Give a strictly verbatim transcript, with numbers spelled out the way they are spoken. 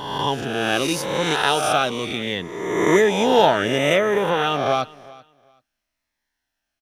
Um, at least from the outside looking in. Where you are in the narrative around Brock